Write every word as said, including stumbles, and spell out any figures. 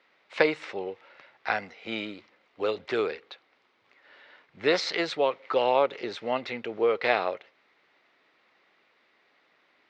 faithful, and he will do it. This is what God is wanting to work out